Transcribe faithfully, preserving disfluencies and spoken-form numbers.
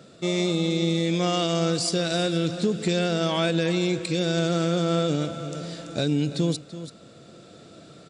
ما سألتك عليك أن